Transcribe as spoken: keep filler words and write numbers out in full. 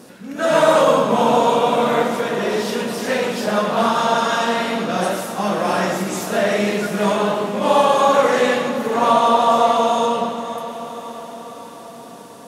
No more tradition strange shall bind us, our rising slaves no more in thrall.